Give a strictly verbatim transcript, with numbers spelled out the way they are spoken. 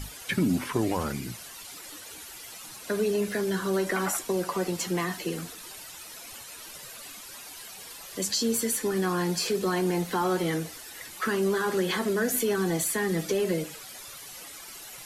two for one. A reading from the Holy Gospel according to Matthew. As Jesus went on, two blind men followed him, crying loudly, "Have mercy on us, Son of David."